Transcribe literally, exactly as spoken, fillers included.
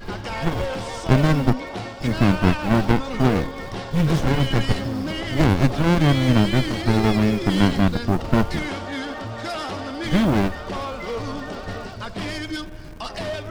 And then the he sounds like Robert Craig. You just really put the, yeah, it's right in, you know, this is the little range from Night ninety-four Christmas. Do it.